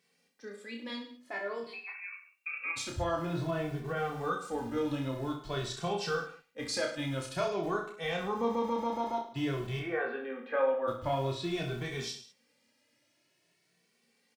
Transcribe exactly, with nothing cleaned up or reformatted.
Drew Friedman, Federal News. The department is laying the groundwork for building a workplace culture accepting of telework, and D O D has a new telework policy, and the biggest